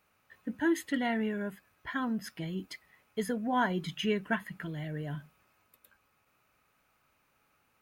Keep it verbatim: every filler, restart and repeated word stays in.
The postal area of Poundsgate is a wide geographical area.